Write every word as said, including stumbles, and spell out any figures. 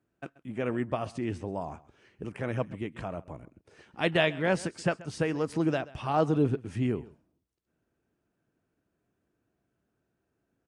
you got to read Bastier's The Law. It'll kind of help you get caught up on it. I digress, except to say, let's look at that positive view.